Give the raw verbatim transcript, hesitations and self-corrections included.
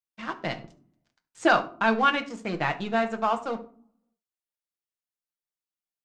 happened. So I wanted to say that. You guys have also